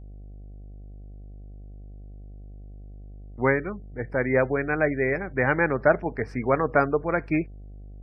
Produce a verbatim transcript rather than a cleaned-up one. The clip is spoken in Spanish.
Bueno, estaría buena la idea. Déjame anotar porque sigo anotando por aquí.